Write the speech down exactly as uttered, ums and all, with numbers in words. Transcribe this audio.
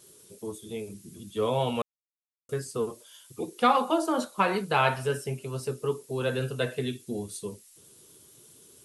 O curso de idioma, professor. O, qual- quais são as qualidades assim que você procura dentro daquele curso?